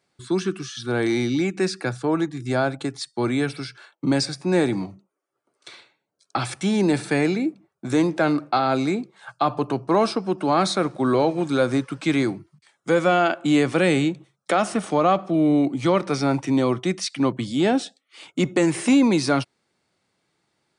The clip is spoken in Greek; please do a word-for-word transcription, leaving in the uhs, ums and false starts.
βοηθούσε τους Ισραηλίτες καθ' όλη τη διάρκεια της πορείας τους μέσα στην έρημο. Αυτοί οι νεφέλοι δεν ήταν άλλοι από το πρόσωπο του άσαρκου λόγου, δηλαδή του Κυρίου. Βέβαια, οι Εβραίοι κάθε φορά που γιόρταζαν την εορτή της κοινοπηγίας υπενθύμιζαν